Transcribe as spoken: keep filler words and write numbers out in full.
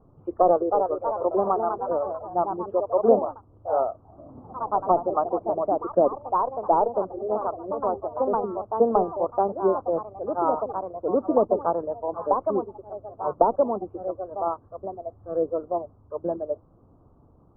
Care aveți problema, n-am nicio problemă să facem aceste modificări. Dar pentru mine, ca ministru, cel mai important este soluțiile pe care le vom găsi, dacă modificăm ceva, să rezolvăm problemele